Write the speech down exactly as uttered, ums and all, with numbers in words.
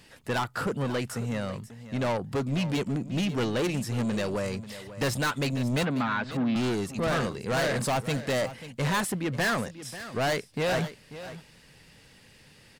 that I couldn't relate to him, you know, but me me, me relating to him in that way does not make me minimize who he is eternally, right? right? And so I think that it has to be a balance, right? Yeah. Like,